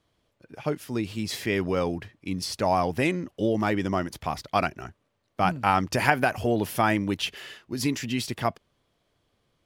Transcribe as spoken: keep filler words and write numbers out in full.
hopefully he's farewelled in style then, or maybe the moment's passed. I don't know. But mm. um, to have that Hall of Fame, which was introduced a couple